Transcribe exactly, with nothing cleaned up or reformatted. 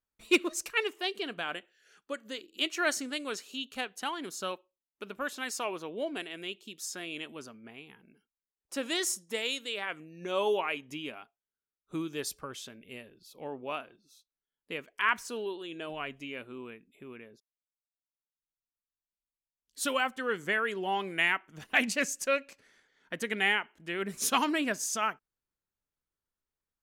He was kind of thinking about it. But the interesting thing was he kept telling himself, but the person I saw was a woman, and they keep saying it was a man. To this day, they have no idea who this person is or was. They have absolutely no idea who it who it is. So after a very long nap that I just took, I took a nap, dude. Insomnia sucked.